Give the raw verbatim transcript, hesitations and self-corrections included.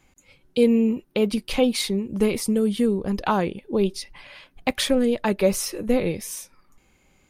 In education there is no you and I. Wait, actually I guess there is.